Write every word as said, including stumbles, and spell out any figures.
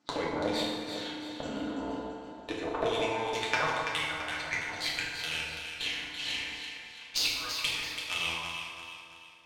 Quite nice.